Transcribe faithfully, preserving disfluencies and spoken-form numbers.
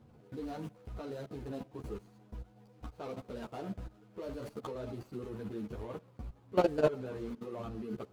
dengan talian internet khusus. Salam kelayakan, pelajar sekolah di seluruh negeri Johor, pelajar dari golongan bintang